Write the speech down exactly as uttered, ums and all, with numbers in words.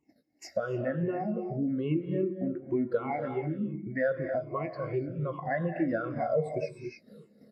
Zwei Länder, Rumänien und Bulgarien, werden auch weiterhin noch einige Jahre ausgeschlossen.